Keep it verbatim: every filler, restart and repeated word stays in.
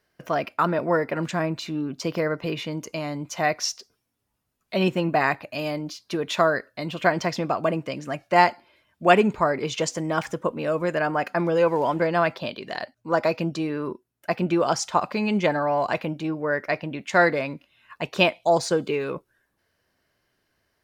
like I'm at work and I'm trying to take care of a patient and text anything back and do a chart, and she'll try and text me about wedding things. Like that wedding part is just enough to put me over that I'm like, I'm really overwhelmed right now. I can't do that. Like I can do, I can do us talking in general. I can do work. I can do charting. I can't also do